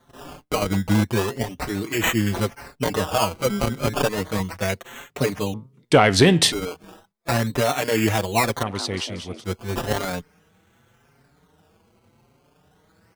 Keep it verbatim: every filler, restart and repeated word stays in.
gotten deeper into issues of mental health and, and, and several things that Plainville dives into. And uh, I know you had a lot of conversations with, with Miz Hannah